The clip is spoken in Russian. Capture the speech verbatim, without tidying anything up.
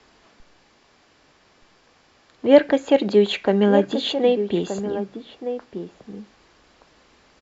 верка сердючка мелодичные песни